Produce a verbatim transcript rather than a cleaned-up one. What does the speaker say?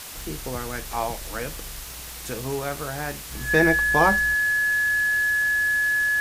People are like, oh, rip to whoever had Finnick fucked.